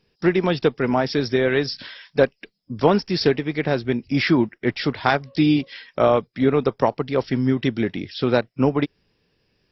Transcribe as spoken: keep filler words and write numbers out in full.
pretty much the premises there is that once the certificate has been issued, it should have the, uh, you know, the property of immutability, so that nobody